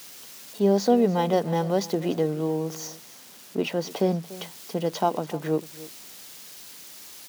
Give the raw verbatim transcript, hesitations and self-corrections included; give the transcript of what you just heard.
he also reminded members to read the rules which was pinned to the top of the group